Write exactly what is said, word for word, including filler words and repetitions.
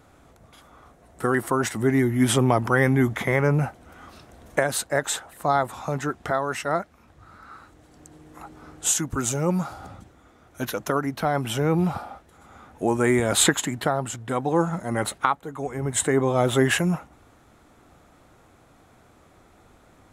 Very first video using my brand new Canon S X five hundred PowerShot Super Zoom. It's a thirty times zoom with a uh, sixty times doubler, and that's optical image stabilization.